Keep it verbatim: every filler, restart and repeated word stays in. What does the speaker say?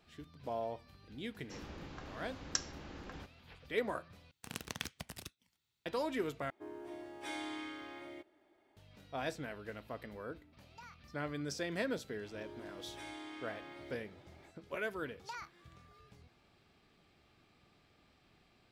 shoot the ball, and you can hit it. Alright? Teamwork. I told you it was power. Oh, that's never gonna fucking work. It's not even in the same hemisphere as that mouse. Right, thing. Whatever it is.